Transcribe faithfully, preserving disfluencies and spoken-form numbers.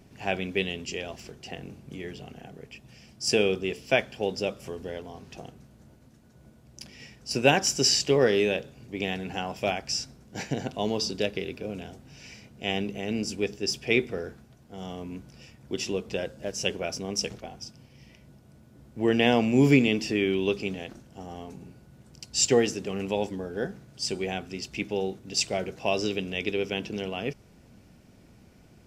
having been in jail for ten years on average. So the effect holds up for a very long time. So that's the story that began in Halifax almost a decade ago now, and ends with this paper um, which looked at, at psychopaths and non-psychopaths. We're now moving into looking at um, stories that don't involve murder. So we have these people described a positive and negative event in their life.